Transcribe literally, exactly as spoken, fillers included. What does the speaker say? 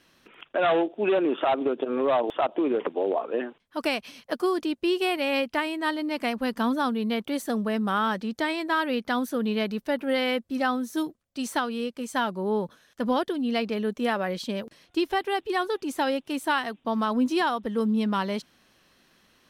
အဲ့ဒါကိုခုလေးနေစားပြီးတော့ကျွန်တော်တို့ကစတွေ့တဲ့သဘောပါပဲဟုတ်ကဲ့အခုဒီပြီးခဲ့တဲ့တိုင်းရင်းသားလက်နက်ကိုင်ဖွဲ့ခေါင်းဆောင်တွေနဲ့တွေ့ဆုံပွဲမှာဒီတိုင်းရင်းသားတွေတောင်းဆိုနေတဲ့ဒီ Federal ပြည်ထောင်စုတည်ဆောက်ရေးကိစ္စကိုသဘောတူညီလိုက်တယ်လို့သိရပါတယ်ရှင်ဒီ Federal ပြည်ထောင်စုတည်ဆောက်ရေးကိစ္စအပေါ်မှာဝန်ကြီးကရောဘယ်လိုမြင်ပါလဲ